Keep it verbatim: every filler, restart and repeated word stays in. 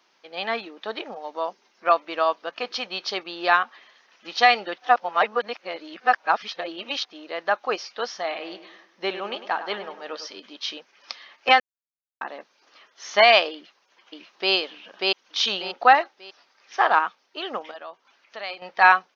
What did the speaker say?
Viene in aiuto di nuovo Robby Rob, che ci dice via, dicendo Giacomo Bodeccari per i vestire da questo sei dell'unità del numero sedici. E andare sei per cinque sarà il numero trenta.